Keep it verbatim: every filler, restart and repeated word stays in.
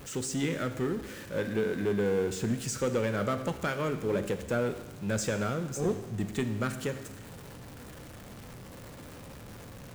sourciller un peu. Euh, le, le, le, celui qui sera dorénavant porte-parole pour la capitale nationale, c'est oh. le député de Marquette.